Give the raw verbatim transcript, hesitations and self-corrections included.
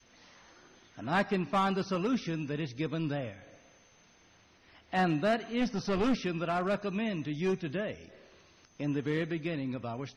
And I can find the solution that is given there. And that is the solution that I recommend to you today in the very beginning of our study.